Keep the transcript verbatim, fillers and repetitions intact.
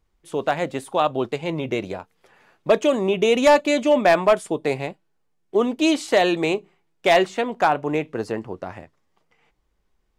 होता है जिसको आप बोलते हैं निडेरिया। बच्चों निडेरिया के जो मेंबर्स होते हैं उनकी सेल में कैल्शियम कार्बोनेट प्रेजेंट होता है।